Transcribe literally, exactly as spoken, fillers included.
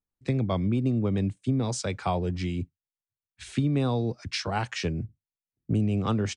thing about meeting women, female psychology, female attraction, meaning understanding